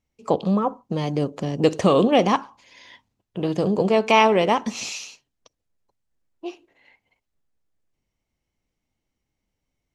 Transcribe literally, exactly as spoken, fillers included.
cột mốc mà được ờ, được thưởng rồi đó, được thưởng cũng cao cao rồi đó.